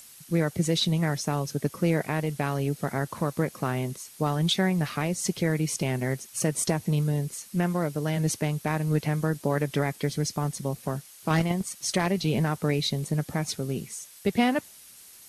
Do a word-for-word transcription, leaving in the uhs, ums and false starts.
We are positioning ourselves with a clear added value for our corporate clients while ensuring the highest security standards, said Stephanie Muntz, member of the Landesbank Baden-Württemberg Board of Directors responsible for finance, strategy and operations in a press release. B P A N